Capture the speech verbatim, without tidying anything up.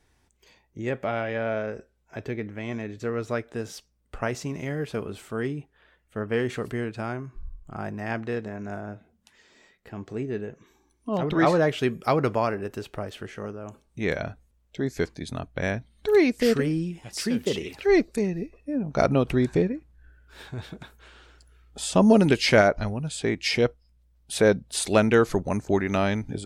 Yep, I uh, I took advantage. There was like this pricing error, so it was free for a very short period of time. I nabbed it and uh, completed it. Well, I, would, three... I would actually, I would have bought it at this price for sure, though. Yeah, three fifty is not bad. Three fifty. Three fifty. Three fifty. You don't got no three fifty. Someone in the chat, I want to say Chip, said Slender for one forty nine is